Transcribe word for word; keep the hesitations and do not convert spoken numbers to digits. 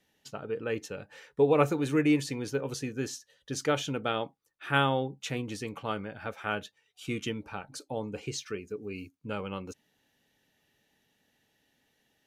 that a bit later. But what I thought was really interesting was that obviously this discussion about how changes in climate have had huge impacts on the history that we know and understand.